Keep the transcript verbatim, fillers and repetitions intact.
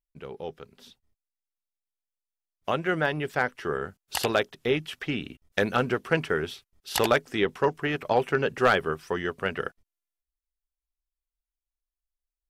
Window opens. Under Manufacturer, select H P, and under Printers, select the appropriate alternate driver for your printer.